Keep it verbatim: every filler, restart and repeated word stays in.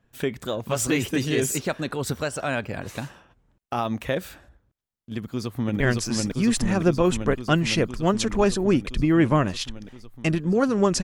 Fick drauf, was, was richtig ist. ist. Ich habe eine große Fresse. Ah, okay, alles klar. Um, Kev? Liebe Grüße von meinen Appearances used to have the bowsprit unshipped once or twice a week to be revarnished, and it more than once